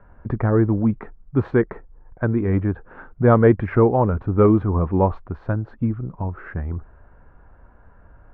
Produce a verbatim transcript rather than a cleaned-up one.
to carry the weak, the sick, and the aged. They are made to show honor to those who have lost the sense even of shame.